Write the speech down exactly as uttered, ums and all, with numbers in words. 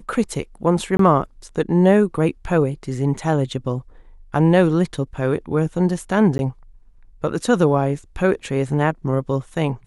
critic once remarked that no great poet is intelligible, and no little poet worth understanding, but that otherwise poetry is an admirable thing.